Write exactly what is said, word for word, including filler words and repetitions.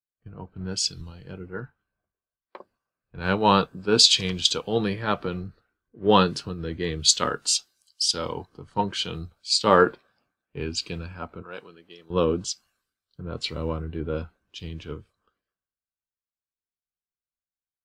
can open this in my editor. And I want this change to only happen once when the game starts. So the function start is going to happen right when the game loads. And that's where I want to do the change of